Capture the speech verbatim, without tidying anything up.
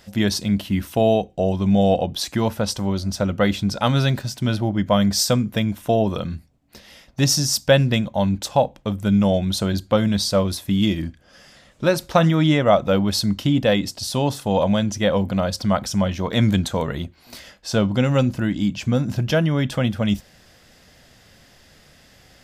obvious in Q four or the more obscure festivals and celebrations, Amazon customers will be buying something for them. This is spending on top of the norm, so is bonus sales for you. Let's plan your year out though with some key dates to source for and when to get organised to maximise your inventory. So we're going to run through each month. For January twenty twenty,